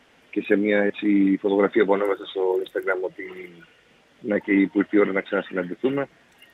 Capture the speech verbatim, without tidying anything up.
και σε μια έτσι, φωτογραφία που ανέβασα στο Instagram ότι να και που ήρθε η ώρα να ξανασυναντηθούμε.